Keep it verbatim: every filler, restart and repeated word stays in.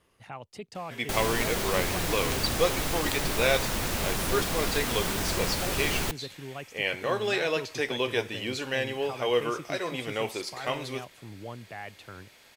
how TikTok be powering a variety of loads. But before we get to that, I first want to take a look at the specifications. And normally I like to take a look at the user manual. However, I don't even know if this comes with from one bad turn